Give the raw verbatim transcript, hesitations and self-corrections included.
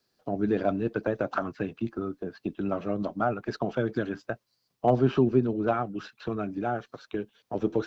On veut les ramener peut-être à trente-cinq pieds, là, ce qui est une largeur normale. Qu'est-ce qu'on fait avec le restant? On veut sauver nos arbres aussi qui sont dans le village parce qu'on ne veut pas